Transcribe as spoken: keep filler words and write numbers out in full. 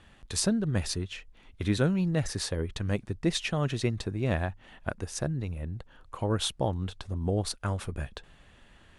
To send a message, it is only necessary to make the discharges into the air at the sending end correspond to the Morse alphabet.